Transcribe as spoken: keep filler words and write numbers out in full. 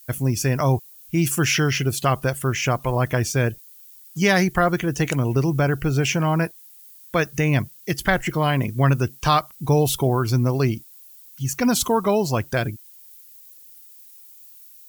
definitely saying, oh, he for sure should have stopped that first shot. But like I said, yeah, he probably could have taken a little better position on it. But damn, it's Patrik Laine, one of the top goal scorers in the league. He's going to score goals like that.